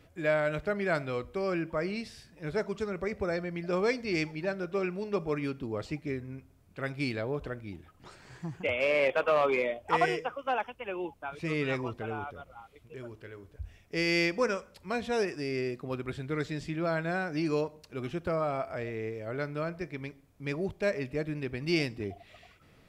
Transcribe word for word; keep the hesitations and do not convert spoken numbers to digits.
La, nos está mirando todo el país, nos está escuchando el país por A M mil doscientos veinte y mirando todo el mundo por YouTube, así que tranquila, vos tranquila. Sí, está todo bien. Aparte eh, estas cosas a la gente le gusta. Sí, le gusta, le gusta, verdad, le gusta, le gusta. Eh, bueno, más allá de, de, como te presentó recién Silvana, digo, lo que yo estaba eh, hablando antes, que me, me gusta el teatro independiente.